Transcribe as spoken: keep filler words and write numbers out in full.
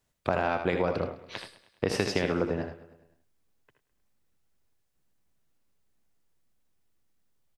para Play cuatro. Ese sí me lo tiene.